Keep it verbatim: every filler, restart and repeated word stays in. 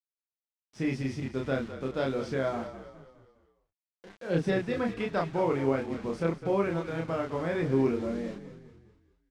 Sí, sí, sí, total, total, o sea... O sea, el tema es que tan pobre igual, tipo, ser pobre y no tener para comer es duro también.